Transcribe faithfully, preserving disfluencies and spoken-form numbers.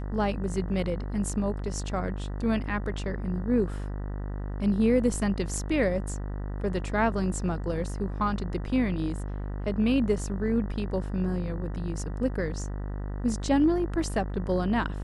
Light was admitted and smoke discharged through an aperture in the roof. And here the scent of spirits, for the traveling smugglers who haunted the Pyrenees had made this rude people familiar with the use of liquors, was generally perceptible enough